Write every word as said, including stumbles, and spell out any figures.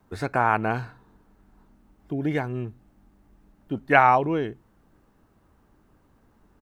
เทศกาลนะดูหรือยังจุดยาวด้วย